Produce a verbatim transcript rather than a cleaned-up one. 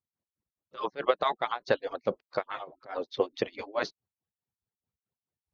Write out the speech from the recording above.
तो फिर बताओ कहाँ चले, मतलब कहाँ का सोच रही हो बस।